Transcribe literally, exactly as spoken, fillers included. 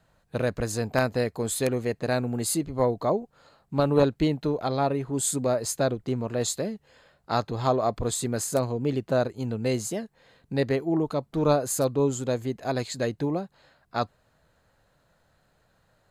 Representante Conselho Veterano Município Baucau, Manuel Pinto Alari Husuba, Estado Timor-Leste, atu halo aproximação militar Indonésia, nebe ulu captura saudoso David Alex Daitula,